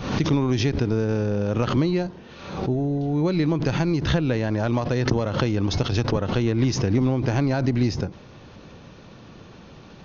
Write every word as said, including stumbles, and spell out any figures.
التكنولوجيات الرقميه، ويولي الممتحن يتخلى يعني على المعطيات الورقيه، المستخرجات الورقيه، الليسته. اليوم الممتحن يعدي بليسته.